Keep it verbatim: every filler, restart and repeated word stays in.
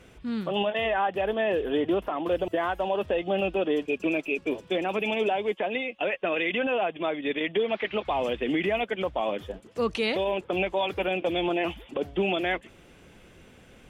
પણ મને આ જયારે મેં રેડિયો સાંભળ્યો એટલે ત્યાં તમારો સેગમેન્ટ હતો રેતું ને કેતું, તો એના પછી મને એવું લાગ્યું ચાલ ની હવે રેડિયો ને રાજમાં આવી જાય, રેડિયોમાં કેટલો પાવર છે, મીડિયાનો કેટલો પાવર છે. ઓકે, તો તમને કોલ કર્યો ને તમે મને બધું મને